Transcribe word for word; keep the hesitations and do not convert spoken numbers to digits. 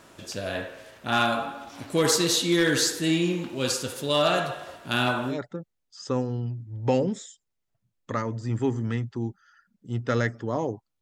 I should say. Uh, of course, this year's theme was the flood. Uh, são bons para o desenvolvimento intelectual,